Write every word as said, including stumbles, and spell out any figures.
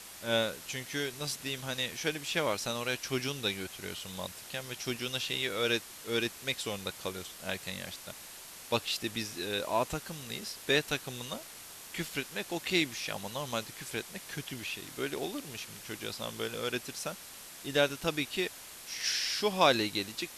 Ee, çünkü nasıl diyeyim, hani şöyle bir şey var, sen oraya çocuğunu da götürüyorsun mantıken ve çocuğuna şeyi öğret öğretmek zorunda kalıyorsun erken yaşta. Bak işte biz e, A takımlıyız, B takımına küfretmek okey bir şey ama normalde küfretmek kötü bir şey. Böyle olur mu şimdi, çocuğa sen böyle öğretirsen ileride tabii ki şu hale gelecek,